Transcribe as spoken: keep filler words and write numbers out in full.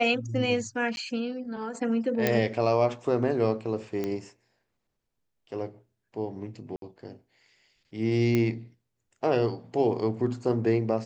Emptiness Machine, nossa, é muito boa. É, aquela eu acho que foi a melhor que ela fez. Aquela, pô, muito boa, cara. E, ah, eu, pô, eu curto também